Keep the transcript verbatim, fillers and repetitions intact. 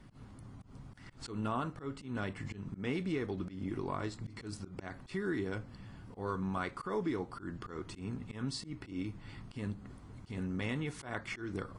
So non-protein nitrogen may be able to be utilized because the bacteria or microbial crude protein, M C P, can, can manufacture their